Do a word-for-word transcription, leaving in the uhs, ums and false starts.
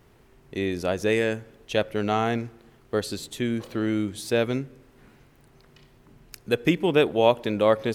is Isaiah chapter nine, verses two through seven. The people that walked in darkness